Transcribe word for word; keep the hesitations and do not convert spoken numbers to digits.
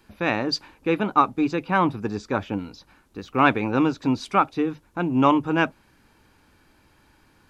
Affairs gave an upbeat account of the discussions, describing them as constructive and non-benevolent.